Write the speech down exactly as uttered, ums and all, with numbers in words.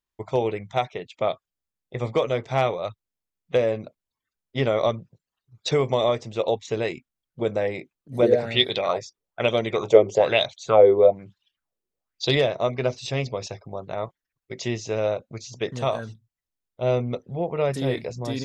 recording package. But if I've got no power, then you know, I'm two of my items are obsolete when they when the Yeah. computer dies, and I've only got the drum set left. So um, so yeah, I'm gonna have to change my second one now, which is uh, which is a bit Yeah. tough. Um, what would I Do take you as do my you